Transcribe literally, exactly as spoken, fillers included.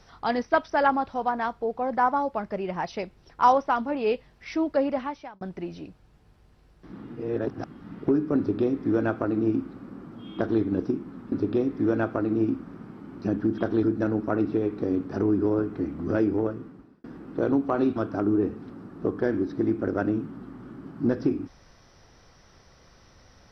અને સબ સલામત હોવાના પોકળ દાવાઓ પણ કરી રહ્યા છે. આવો સાંભળીએ શું કહી રહ્યા છે આ મંત્રીજી. કોઈ પણ જગ્યાએ પીવાના પાણીની તકલીફ નથી. જગ્યાએ પીવાના પાણીની જ્યાં જૂથ તકલીફ યોજનાનું પાણી છે કે ધરોઈ હોય કે ગુરાઈ હોય તો એનું પાણીમાં ચાલુ રહે તો ક્યાંય મુશ્કેલી પડવાની નથી.